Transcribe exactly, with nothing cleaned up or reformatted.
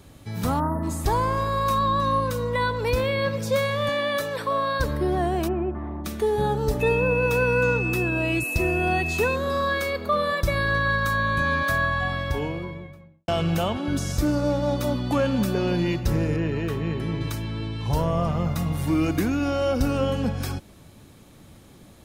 Vòng sao nằm im trên hoa gầy, tương tư người xưa trôi qua đây. Ôi là năm xưa quên lời thề, hoa vừa đưa hương